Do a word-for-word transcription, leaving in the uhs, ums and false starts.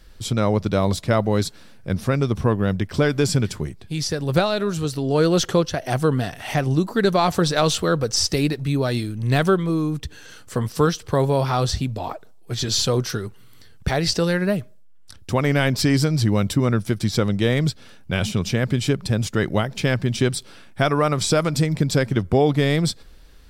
personnel with the Dallas Cowboys and friend of the program, declared this in a tweet. He said, LaVell Edwards was the loyalest coach I ever met. Had lucrative offers elsewhere, but stayed at B Y U. Never moved from first Provo house he bought, which is so true. Patty's still there today. twenty-nine seasons. He won two hundred fifty-seven games, national championship, ten straight W A C championships, had a run of seventeen consecutive bowl games,